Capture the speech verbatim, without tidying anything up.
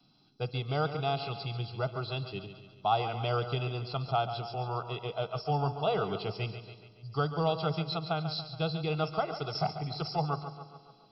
that the American national team is represented by an American and then sometimes a former a, a former player, which I think Greg Berhalter I think sometimes doesn't get enough credit for the fact that he's a former